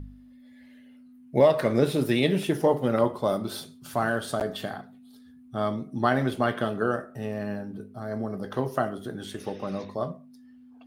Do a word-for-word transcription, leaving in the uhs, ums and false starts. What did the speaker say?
Welcome. This is the Industry four point oh Club's Fireside Chat. Um, my name is Mike Unger, and I am one of the co-founders of Industry four point oh Club.